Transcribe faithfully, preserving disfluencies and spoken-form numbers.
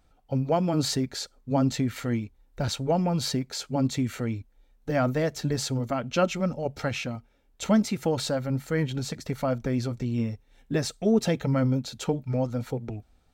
on one one six, one two three. That's one one six, one two three. They are there to listen without judgment or pressure, twenty-four seven, three hundred sixty-five days of the year. Let's all take a moment to talk more than football.